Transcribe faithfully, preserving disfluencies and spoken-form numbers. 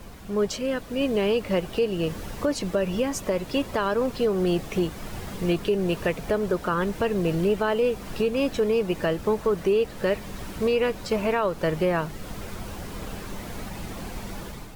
मुझे अपने नए घर के लिए कुछ बढ़िया स्तर की तारों की उम्मीद थी, लेकिन निकटतम दुकान पर मिलने वाले गिने चुने विकल्पों को देखकर मेरा चेहरा उतर गया।